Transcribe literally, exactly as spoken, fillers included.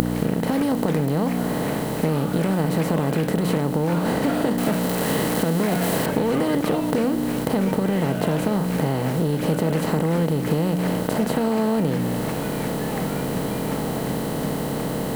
편이었거든요. 네, 일어나셔서 라디오 들으시라고. 그런데 오늘은 조금 템포를 낮춰서 네, 이 계절에 잘 어울리게 천천히